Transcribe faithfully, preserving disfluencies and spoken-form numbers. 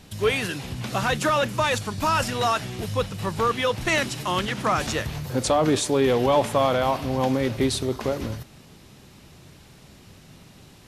Squeezing. A hydraulic vise from Pozilot will put the proverbial pinch on your project. It's obviously a well thought out and well made piece of equipment.